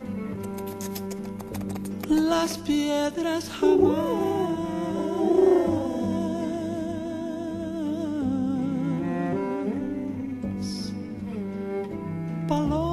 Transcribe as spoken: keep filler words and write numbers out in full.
Las piedras jamás